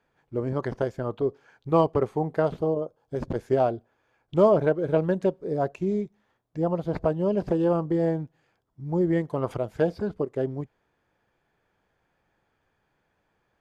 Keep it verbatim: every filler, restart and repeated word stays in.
Lo mismo que estás diciendo tú. No, pero fue un caso especial. No, re- realmente eh, aquí, digamos, los españoles se llevan bien, muy bien con los franceses, porque hay mucho